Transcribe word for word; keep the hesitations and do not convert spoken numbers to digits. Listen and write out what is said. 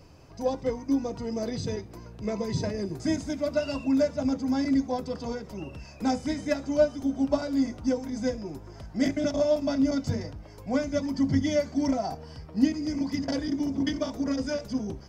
Tuwape huduma, tuimarishe maisha yenu. Sisi tunataka kuleta matumaini kwa watoto wetu, na sisi hatuwezi kukubali jeuri zenu. Mimi nawaomba nyote mwende mtupigie kura. Nyinyi mkijaribu kuiba kura zetu,